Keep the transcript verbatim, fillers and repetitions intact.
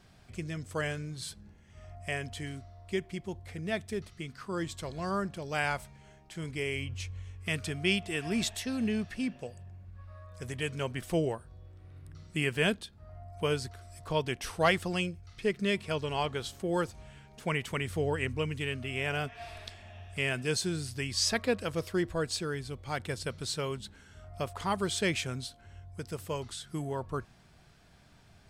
making them friends, and to get people connected, to be encouraged to learn, to laugh, to engage, and to meet at least two new people that they didn't know before. The event was called the Trifling Picnic, held on August fourth, twenty twenty-four in Bloomington, Indiana. And this is the second of a three-part series of podcast episodes of conversations with the folks who were participating.